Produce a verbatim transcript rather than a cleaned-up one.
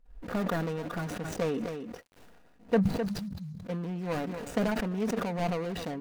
programming across the state. The in New York set off a musical revolution